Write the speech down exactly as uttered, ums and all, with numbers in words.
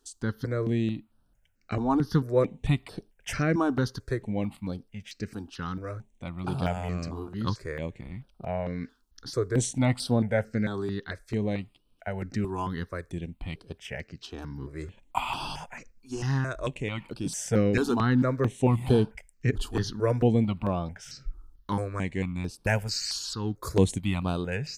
It's definitely, I wanted to one pick, try my best to pick one from like each different genre that really got uh, me into movies. Okay, okay. Um, so this next one definitely, I feel like I would do wrong if I didn't pick a Jackie Chan movie. Oh, I, yeah. Okay, okay. So a, my number four yeah. pick it, is Rumble in the Bronx. Oh my goodness, that was so close to be on my list.